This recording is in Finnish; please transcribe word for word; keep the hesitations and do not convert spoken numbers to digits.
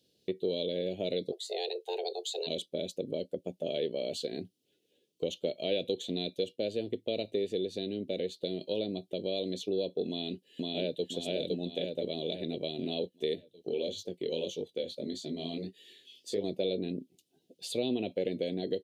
rituaaleja ja harjoituksia, joiden tarkoituksena olisi päästä vaikkapa taivaaseen. Koska ajatuksena, että jos pääsee johonkin paratiisilliseen ympäristöön olematta valmis luopumaan ajatuksesta, että mun tehtävä on lähinnä vaan nauttia kuuloisistakin olosuhteista, missä mä oon, niin silloin tällainen Sramana-perinteen näkö,